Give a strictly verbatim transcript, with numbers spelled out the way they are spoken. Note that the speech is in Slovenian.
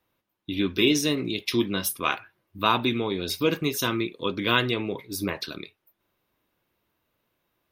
Ljubezen je čudna stvar, vabimo jo z vrtnicami, odganjamo z metlami.